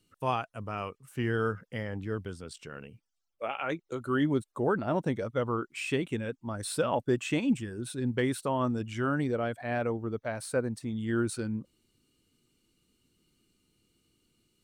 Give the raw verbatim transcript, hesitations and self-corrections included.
thought about fear and your business journey. I agree with Gordon. I don't think I've ever shaken it myself. It changes, and based on the journey that I've had over the past seventeen years in